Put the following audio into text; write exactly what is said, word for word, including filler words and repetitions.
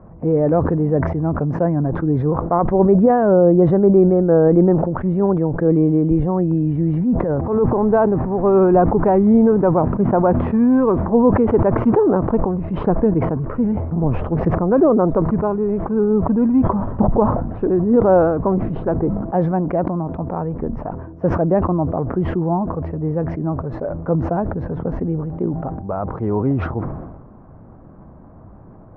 Et alors que des accidents comme ça, il y en a tous les jours. Par rapport aux médias, il euh, n'y a jamais les mêmes, euh, les mêmes conclusions, donc euh, les, les, les gens ils jugent vite. On le condamne pour euh, la cocaïne, d'avoir pris sa voiture, provoquer cet accident, mais après qu'on lui fiche la paix avec sa vie privée. Bon, je trouve que c'est scandaleux, on n'entend plus parler que, que de lui, quoi. Pourquoi? Je veux dire, euh, qu'on lui fiche la paix. H vingt-quatre, on n'entend parler que de ça. Ça serait bien qu'on en parle plus souvent quand il y a des accidents comme ça, comme ça, que ce soit célébrité ou pas. Bah, a priori, je trouve...